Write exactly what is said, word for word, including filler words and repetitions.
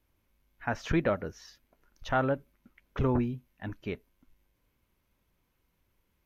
Has three daughters: Charlotte, Chloe and Kate.